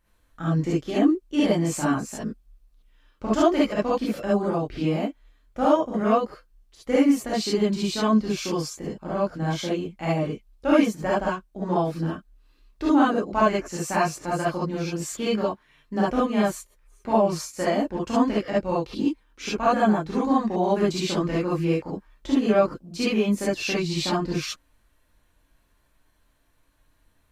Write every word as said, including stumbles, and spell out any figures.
antykiem i renesansem. Początek epoki w Europie to rok czterysta siedemdziesiąty szósty, rok naszej ery. To jest data umowna. Tu mamy upadek Cesarstwa Zachodniorzymskiego, natomiast w Polsce początek epoki przypada na drugą połowę dziesiątego wieku, czyli rok dziewięćset sześćdziesiąty szósty.